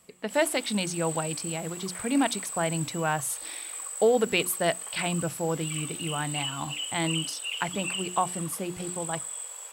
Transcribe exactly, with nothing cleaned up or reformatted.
The first section is Your Way T A, which is pretty much explaining to us all the bits that came before the you that you are now. And I think we often see people like